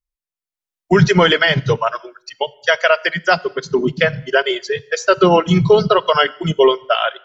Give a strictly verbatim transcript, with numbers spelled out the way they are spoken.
Ultimo elemento, ma non ultimo, che ha caratterizzato questo weekend milanese è stato l'incontro con alcuni volontari.